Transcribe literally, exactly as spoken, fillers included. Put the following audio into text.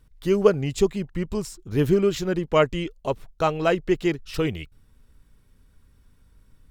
কেউ বা নিছকই people's revolutionary party of কাংলাইপেকের সৈনিক